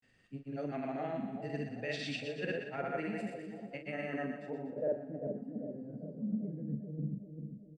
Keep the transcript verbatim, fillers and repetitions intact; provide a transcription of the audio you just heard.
You know, my mom did the best she could, I believe, and